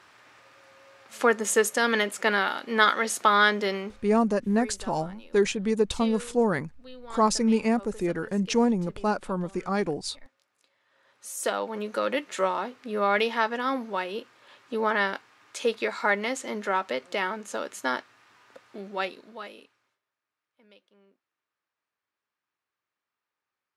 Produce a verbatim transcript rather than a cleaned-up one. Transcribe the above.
for the system, and it's going to not respond. And beyond that next hall, there should be the tongue of flooring, crossing the amphitheater and joining the platform of the idols. So when you go to draw, you already have it on white. You want to take your hardness and drop it down so it's not white white and making